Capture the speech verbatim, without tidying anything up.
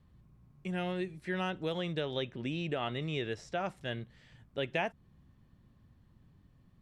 you know, if you're not willing to like lead on any of this stuff, then like that